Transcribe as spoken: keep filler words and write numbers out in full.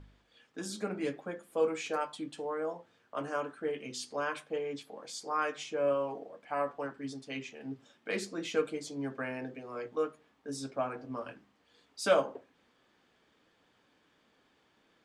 This is going to be a quick Photoshop tutorial on how to create a splash page for a slideshow or a PowerPoint presentation, basically showcasing your brand and being like, look, this is a product of mine. So,